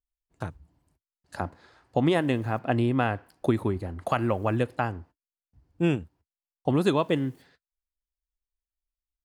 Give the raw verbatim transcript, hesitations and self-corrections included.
ครับครับผมมีอันนึงครับอันนี้มาคุยๆกันควันหลงวันเลือกตั้งอืมผมรู้สึกว่าเป็น